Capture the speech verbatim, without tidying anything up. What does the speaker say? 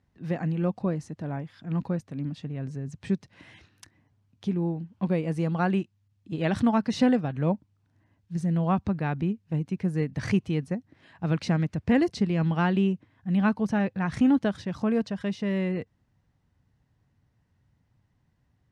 ואני לא כועסת עלייך, אני לא כועסת על אמא שלי על זה, זה פשוט, כאילו, אוקיי, אז היא אמרה לי, יהיה לך נורא קשה לבד, לא? וזה נורא פגע בי, והייתי כזה, דחיתי את זה, אבל כשהמטפלת שלי אמרה לי, אני רק רוצה להכין אותך, שיכול להיות שאחרי ש...